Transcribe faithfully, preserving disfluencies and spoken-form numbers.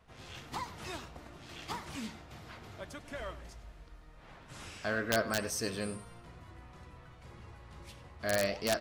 I took care of it. I regret my decision. Alright, yeah,